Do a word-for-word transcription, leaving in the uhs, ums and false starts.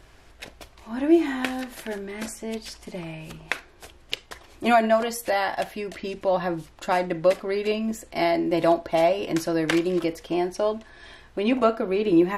What do we have for message today? You know, I noticed that a few people have tried to book readings and they don't pay, and so their reading gets canceled. When you book a reading, you have